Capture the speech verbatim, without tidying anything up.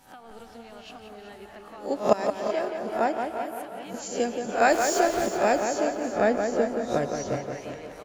Купаться, купаться, купаться, купаться, купаться, купаться.